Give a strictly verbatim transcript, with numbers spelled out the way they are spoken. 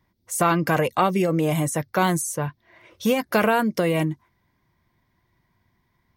sankari aviomiehensä kanssa hiekkarantojen